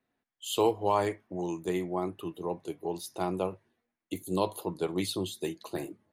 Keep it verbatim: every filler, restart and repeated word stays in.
So why would they want to drop the gold standard if not for the reasons they claim?